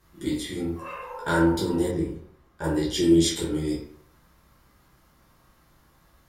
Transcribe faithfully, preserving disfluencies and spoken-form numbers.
between Antonelli and the Jewish community.